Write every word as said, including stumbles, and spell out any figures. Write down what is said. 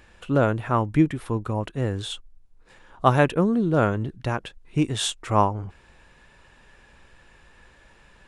to learn how beautiful God is. I had only learned that He is strong.